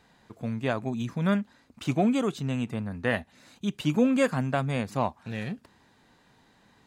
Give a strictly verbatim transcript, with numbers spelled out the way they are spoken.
공개하고 이후는 비공개로 진행이 됐는데 이 비공개 간담회에서 네.